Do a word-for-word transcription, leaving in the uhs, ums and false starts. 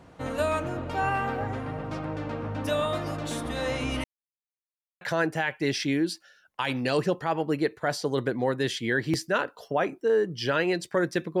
Contact issues. I know he'll probably get pressed a little bit more this year. He's not quite the Giants' prototypical